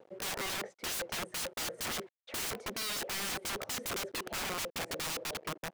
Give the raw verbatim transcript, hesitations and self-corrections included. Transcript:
got next to it and so forth. So we try to be as inclusive as we can and as available to people.